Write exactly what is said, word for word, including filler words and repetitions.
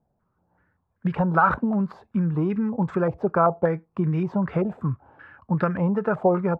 Wie kann Lachen uns im Leben und vielleicht sogar bei Genesung helfen? Und am Ende der Folge hat